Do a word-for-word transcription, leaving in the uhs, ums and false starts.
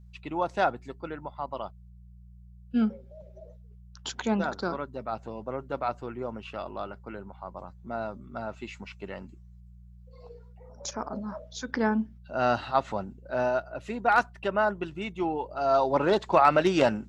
بشكل هو ثابت لكل المحاضرات. امم شكرا دكتور. برد ابعثه برد ابعثه اليوم ان شاء الله لكل المحاضرات، ما ما فيش مشكله عندي ان شاء الله. شكرا. آه عفوا. آه في بعثت كمان بالفيديو، آه وريتكم عمليا